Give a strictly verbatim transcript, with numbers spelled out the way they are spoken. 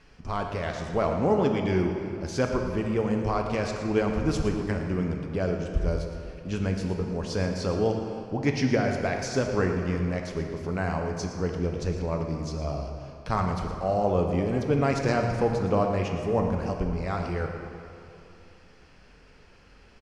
podcast as well. Normally we do a separate video and podcast cool down. For this week, we're kind of doing them together just because it just makes a little bit more sense. So we'll we'll get you guys back separated again next week. But for now, it's great to be able to take a lot of these uh, comments with all of you. And it's been nice to have the folks in the Dog Nation Forum kind of helping me out here